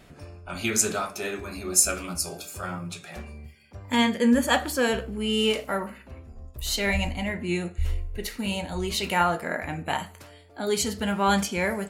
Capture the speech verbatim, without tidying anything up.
Um, he was adopted when he was seven months old from Japan. And in this episode, we are sharing an interview between Alicia Gallagher and Beth. Alicia's been a volunteer with